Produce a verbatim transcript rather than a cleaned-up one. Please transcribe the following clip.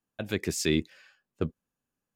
advocacy, the